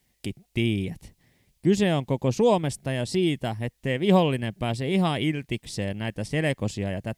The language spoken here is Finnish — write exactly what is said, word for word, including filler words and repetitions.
tiedät. Kyse on koko Suomesta ja siitä, ettei vihollinen pääse ihan iltikseen näitä selkosia ja tätä